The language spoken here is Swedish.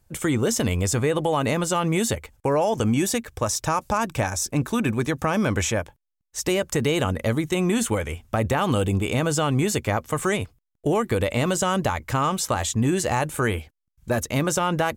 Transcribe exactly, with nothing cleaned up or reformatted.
Free listening is available on Amazon Music for all the music plus top podcasts included with your Prime membership. Stay up to date on everything newsworthy by downloading the Amazon Music app for free or go to amazon.com slash news ad free. That's amazon dot